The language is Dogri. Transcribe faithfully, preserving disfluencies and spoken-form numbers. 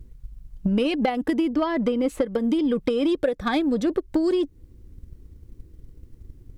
में बैंक दी दुहार देने सरबंधी लुटेरी प्रथाएं मूजब पूरी